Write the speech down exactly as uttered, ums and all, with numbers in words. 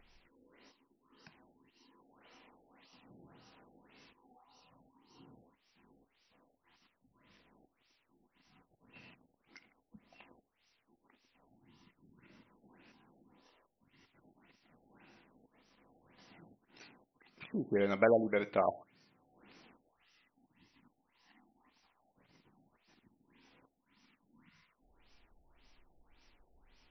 Sì, è una bella libertà.